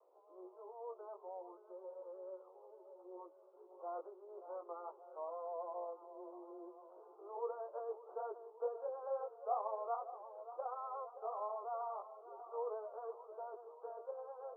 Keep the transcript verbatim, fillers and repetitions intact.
میون موضع خون شبیه محتابی نور عشقت به دل دارم شب دارم نور عشقت به دل